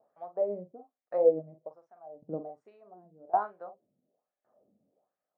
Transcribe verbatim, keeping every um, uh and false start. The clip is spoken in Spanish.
Hablamos de eso, eh, mi esposo se me desplomó encima llorando.